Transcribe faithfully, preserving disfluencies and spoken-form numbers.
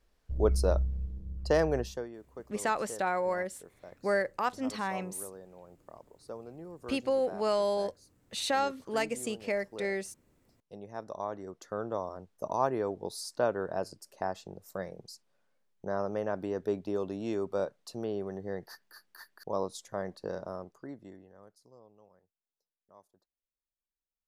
What's up? Today I'm going to show you a quick. We saw it with Star Wars, where oftentimes really so in the newer people will effects, shove legacy characters. Clip, and you have the audio turned on, the audio will stutter as it's caching the frames. Now, that may not be a big deal to you, but to me, when you're hearing while it's trying to um, preview, you know, it's a little annoying.